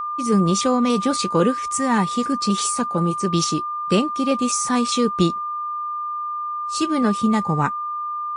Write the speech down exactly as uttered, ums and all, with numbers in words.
シーズンに勝目女子ゴルフツアー樋口久子三菱電機レディス最終日。渋野日向子は